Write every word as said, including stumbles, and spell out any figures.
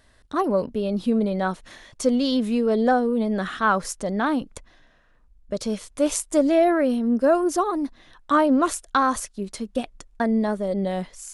I won't be inhuman enough to leave you alone in the house tonight. But if this delirium goes on, I must ask you to get another nurse.